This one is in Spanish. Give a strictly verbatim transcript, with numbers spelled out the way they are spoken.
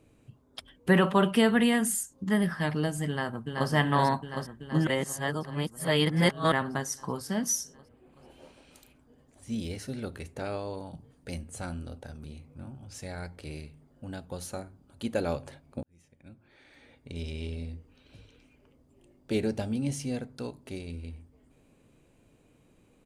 Pero ¿por qué habrías de dejarlas de lado? O sea, no, no es a ir de ambas cosas. Sí, eso es lo que he estado pensando también, ¿no? O sea que una cosa no quita la otra, como dice, ¿no? Eh, pero también es cierto que